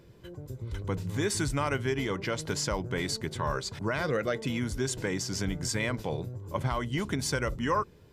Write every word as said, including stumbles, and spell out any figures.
But this is not a video just to sell bass guitars. Rather, I'd like to use this bass as an example of how you can set up your